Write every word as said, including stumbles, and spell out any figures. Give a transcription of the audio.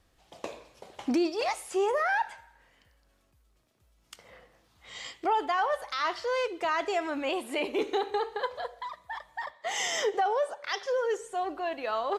Did you see that? Bro, that was actually goddamn amazing. That was actually so good, yo.